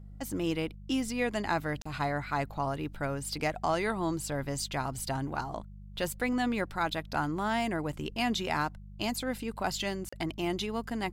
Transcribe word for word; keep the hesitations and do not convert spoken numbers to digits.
has made it easier than ever to hire high-quality pros to get all your home service jobs done well. Just bring them your project online or with the Angie app, answer a few questions, and Angie will connect